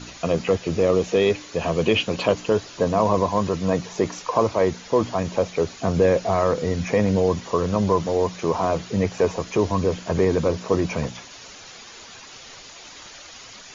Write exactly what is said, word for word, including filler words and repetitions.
and I've directed the R S A. They have additional testers. They now have one hundred ninety-six qualified full-time testers, and they are in training mode for a number more to have in excess of two hundred available fully trained.